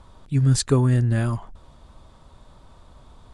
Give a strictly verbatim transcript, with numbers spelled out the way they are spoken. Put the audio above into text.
You must go in now.